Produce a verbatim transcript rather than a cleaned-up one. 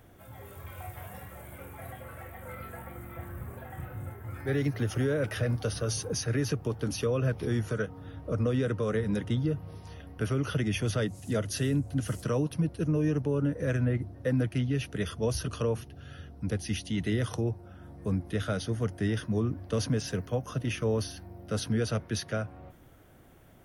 Wer irgendwie früher erkennt, dass das ein riesiges Potenzial hat über erneuerbare Energien. Die Bevölkerung ist schon seit Jahrzehnten vertraut mit erneuerbaren Energien, sprich Wasserkraft. Und jetzt ist die Idee gekommen und ich habe sofort gedacht, mal, das müssen wir packen, die Chance, das muss etwas geben.